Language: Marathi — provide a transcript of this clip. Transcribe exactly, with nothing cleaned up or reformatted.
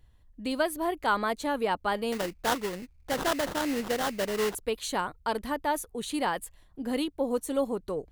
दिवसभर कामाच्या व्यापाने वैतागून कटाबटा मी जरा दररोजपेक्षा अर्धा तास उशिराच घरी पोहोचलो होतो.